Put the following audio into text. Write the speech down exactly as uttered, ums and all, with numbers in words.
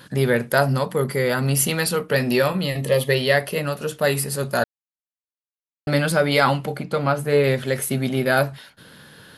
libertad, ¿no? Porque a mí sí me sorprendió mientras veía que en otros países o tal, al menos había un poquito más de flexibilidad